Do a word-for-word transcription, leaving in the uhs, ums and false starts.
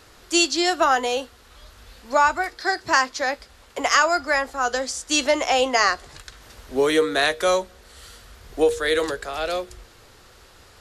DiGiovanni, Robert Kirkpatrick, and our grandfather, Stephen A. Knapp. William Macco, Wilfredo Mercado,